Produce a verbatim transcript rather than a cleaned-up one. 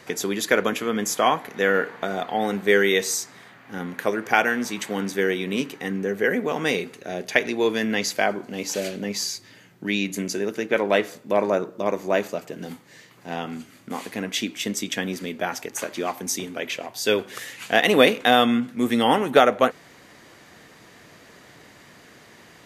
Okay, so we just got a bunch of them in stock. They're uh, all in various um, color patterns. Each one's very unique, and they're very well made. Uh, tightly woven, nice fabric, nice, uh, nice reeds, and so they look like they've got a life, lot of, lot of life left in them. Um, not the kind of cheap, chintzy Chinese-made baskets that you often see in bike shops. So, uh, anyway, um, moving on, we've got a bunch.